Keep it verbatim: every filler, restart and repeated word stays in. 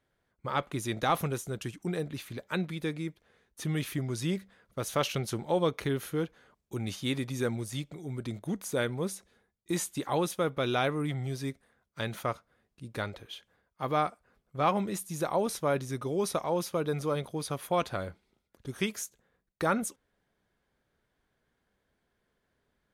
Mal abgesehen davon, dass es natürlich unendlich viele Anbieter gibt, ziemlich viel Musik, was fast schon zum Overkill führt und nicht jede dieser Musiken unbedingt gut sein muss, ist die Auswahl bei Library Music einfach gigantisch. Aber warum ist diese Auswahl, diese große Auswahl denn so ein großer Vorteil? Du kriegst ganz